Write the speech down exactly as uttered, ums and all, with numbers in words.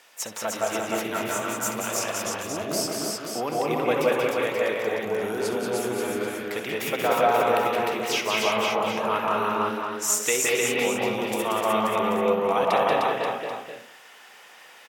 zentralisierte Finanzdienstleistungen und innovative Lösungen für Kreditvergabe, Liquiditätsschwankungen, Handel, Staking und Farming weiterentwickelt.